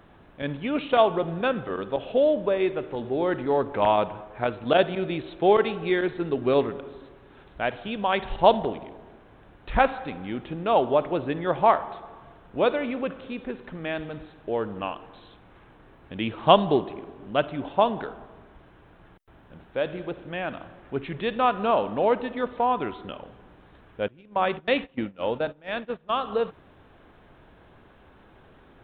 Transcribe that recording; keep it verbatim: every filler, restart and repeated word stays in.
And you shall remember the whole way that the Lord your God has led you these forty years in the wilderness, that he might humble you, testing you to know what was in your heart, whether you would keep his commandments or not. And he humbled you, and let you hunger, and fed you with manna, which you did not know, nor did your fathers know, that he might make you know that man does not live